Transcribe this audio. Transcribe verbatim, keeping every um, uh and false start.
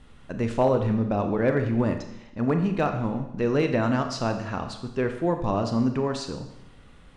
They followed him about wherever he went, and when he got home, they lay down outside the house with their forepaws on the door-sill.